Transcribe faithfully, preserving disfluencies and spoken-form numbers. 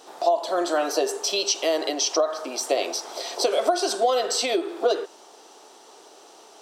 Paul turns around and says, teach and instruct these things. So verses one and two really